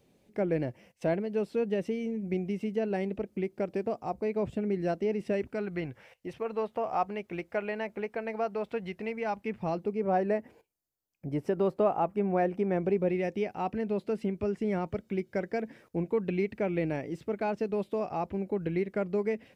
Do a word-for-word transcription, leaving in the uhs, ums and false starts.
कर लेना है। साइड में दोस्तों जैसे ही बिंदी सी या लाइन पर क्लिक करते हो तो आपको एक ऑप्शन मिल जाती है रिसाइकल बिन। इस पर दोस्तों आपने क्लिक कर लेना है। क्लिक करने के बाद दोस्तों जितनी भी आपकी फालतू की फाइल है जिससे दोस्तों आपकी मोबाइल की मेमोरी भरी रहती है, आपने दोस्तों सिंपल सी यहाँ पर क्लिक कर कर उनको डिलीट कर लेना है। इस प्रकार से दोस्तों आप उनको डिलीट कर दोगे